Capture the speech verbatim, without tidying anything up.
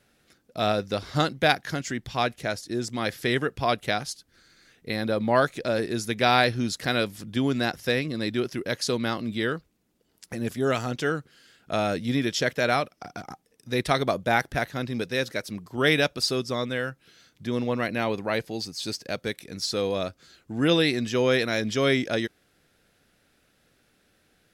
Uh, the Hunt Backcountry podcast is my favorite podcast. And uh, Mark uh, is the guy who's kind of doing that thing, and they do it through Exo Mountain Gear. And if you're a hunter, uh, you need to check that out. I, they talk about backpack hunting, but they've got some great episodes on there. Doing one right now with rifles. It's just epic. And so uh, really enjoy, and I enjoy uh, your